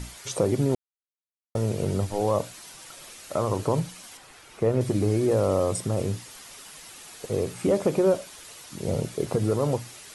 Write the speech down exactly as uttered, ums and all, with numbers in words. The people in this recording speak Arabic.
مش تعجبني يعني ان هو انا غلطان. كانت اللي هي اسمها ايه، آه، في اكله كده يعني كانت زمان